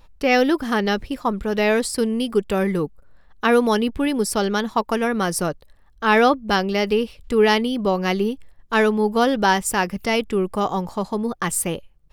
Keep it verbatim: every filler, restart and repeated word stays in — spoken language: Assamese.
তেওঁলোক হানাফী সম্প্ৰদায়ৰ সুন্নী গোটৰ লোক আৰু মণিপুৰী মুছলমানসকলৰ মাজত আৰব, বাংলাদেশ, তুৰানী, বঙালী আৰু মোগল বা চাঘতাই তুৰ্ক অংশসমূহ আছে।